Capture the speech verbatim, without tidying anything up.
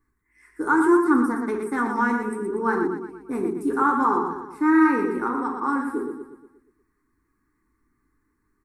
คืออ้อชอบทำสเต็กแซลมอนจริงๆอ้วนอย่างที่อ้อบอกใช่ที่อ้อบอกอ้อรู้สึก